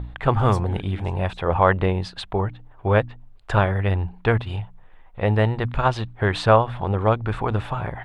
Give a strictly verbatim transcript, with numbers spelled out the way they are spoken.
come home in the evening after a hard day's sport, wet, tired, and dirty, and then deposit herself on the rug before the fire.